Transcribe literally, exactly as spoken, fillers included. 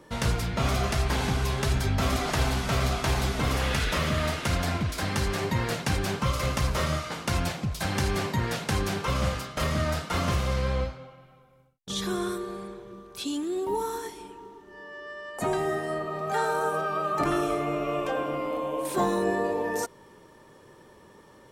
风